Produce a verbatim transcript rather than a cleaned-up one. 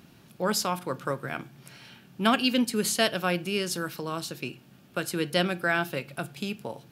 or a software program, not even to a set of ideas or a philosophy, but to a demographic of people